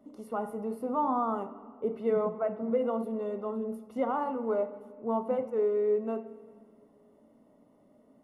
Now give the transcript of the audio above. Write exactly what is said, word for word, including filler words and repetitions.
qui sont assez décevants, hein. Et puis euh, on va tomber dans une, dans une spirale où, euh, où en fait euh, notre